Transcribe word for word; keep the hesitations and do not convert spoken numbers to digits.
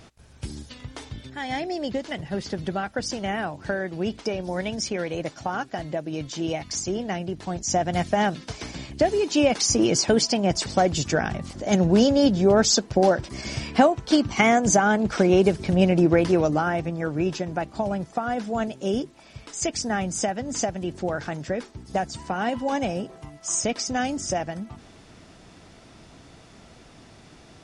Hi, I'm Amy Goodman, host of Democracy Now!, heard weekday mornings here at eight o'clock on W G X C ninety point seven F M. W G X C is hosting its pledge drive, and we need your support. Help keep hands-on creative community radio alive in your region by calling five one eight, six nine seven, seven four zero zero. That's five one eight, six nine seven,